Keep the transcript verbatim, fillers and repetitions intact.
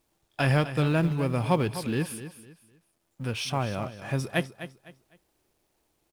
I heard the land where the hobbits live, the Shire, has ac-